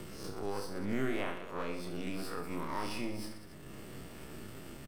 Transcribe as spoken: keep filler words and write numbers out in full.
support in a myriad of ways and leave us a review on iTunes.